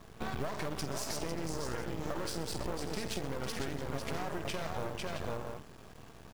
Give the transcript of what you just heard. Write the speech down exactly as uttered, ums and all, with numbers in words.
Welcome to the Sustaining Word, a listener-supported teaching ministry of Calvary Chapel, Chapel.